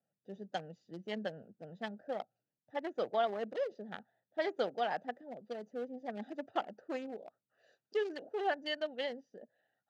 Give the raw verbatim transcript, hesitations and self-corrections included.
就是等时间等等上课，他就走过来，我也不认识他，他就走过来，他看我坐在秋千上面，他就跑来推我，就是互相之间都不认识。